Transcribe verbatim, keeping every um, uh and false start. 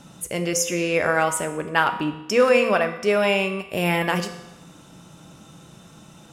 industry, or else I would not be doing what I'm doing. And I just